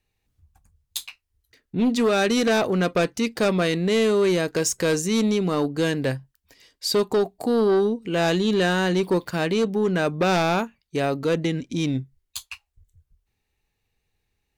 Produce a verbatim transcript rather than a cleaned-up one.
Mji wa Lira unapatika maeneo ya kaskazini mwa Uganda. Soko kuu la Lira liko karibu na bar ya Garden Inn.